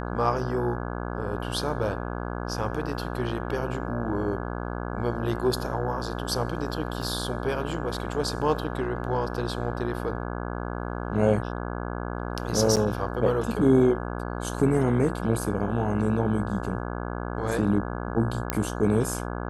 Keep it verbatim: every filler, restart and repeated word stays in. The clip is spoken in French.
Mario, euh, tout ça, bah, c'est un peu des trucs que j'ai perdus, ou euh, même Lego Star Wars et tout, c'est un peu des trucs qui se sont perdus, parce que tu vois, c'est pas un truc que je vais pouvoir installer sur mon téléphone. Ouais. Et ça, ça me Euh, fait un peu bah, mal au tu sais cœur. que je connais un mec, bon, c'est vraiment un énorme geek, hein. C'est Ouais, le plus gros geek que je connaisse.